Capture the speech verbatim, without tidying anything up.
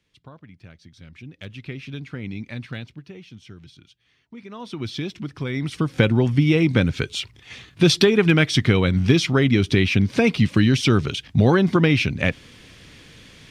property tax exemption, education and training, and transportation services. We can also assist with claims for federal V A benefits. The state of New Mexico and this radio station thank you for your service. More information at